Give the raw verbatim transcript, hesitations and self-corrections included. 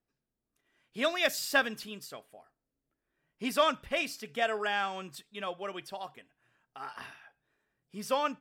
He only has seventeen so far. He's on pace to get around, you know, what are we talking? Uh, he's on